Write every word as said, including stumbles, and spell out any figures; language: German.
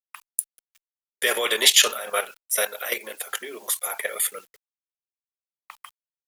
Wer wollte nicht schon einmal seinen eigenen Vergnügungspark eröffnen?